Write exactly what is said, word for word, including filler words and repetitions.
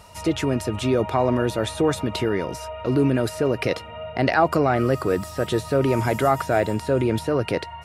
Constituents of geopolymers are source materials, aluminosilicate, and alkaline liquids such as sodium hydroxide and sodium silicate.